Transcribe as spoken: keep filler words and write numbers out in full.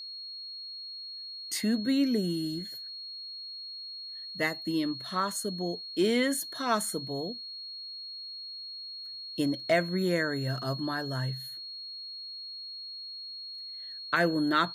to believe that the impossible is possible in every area of my life. I will not